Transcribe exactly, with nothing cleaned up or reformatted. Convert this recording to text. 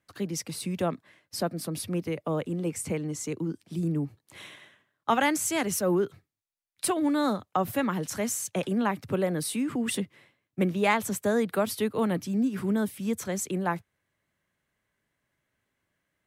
kritiske sygdom, sådan som smitte- og indlægstallene ser ud lige nu. Og hvordan ser det så ud? to hundrede og femoghalvtreds er indlagt på landets sygehuse, men vi er altså stadig et godt stykke under de ni hundrede og fireogtres indlagt